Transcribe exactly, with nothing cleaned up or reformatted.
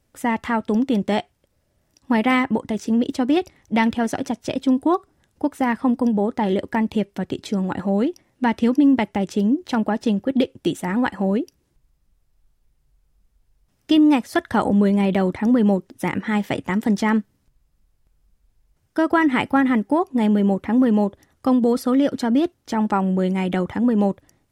ra thao túng tiền tệ. Ngoài ra, Bộ Tài chính Mỹ cho biết đang theo dõi chặt chẽ Trung Quốc, quốc gia không công bố tài liệu can thiệp vào thị trường ngoại hối và thiếu minh bạch tài chính trong quá trình quyết định tỷ giá ngoại hối. Kim ngạch xuất khẩu mười ngày đầu tháng mười một giảm hai phẩy tám phần trăm. Cơ quan Hải quan Hàn Quốc ngày mười một tháng mười một công bố số liệu cho biết trong vòng mười ngày đầu tháng mười một,